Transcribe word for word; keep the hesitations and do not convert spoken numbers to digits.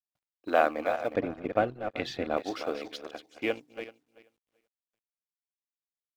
La amenaza principal es el abuso de extracción